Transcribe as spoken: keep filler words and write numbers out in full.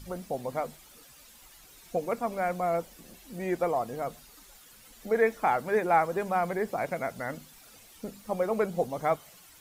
เป็นผมอะครับผมก็ทำงานมาดีตลอดนะครับไม่ได้ขาดไม่ได้ลาไม่ได้มาไม่ได้สายขนาดนั้นทำไมต้องเป็นผมอะครับ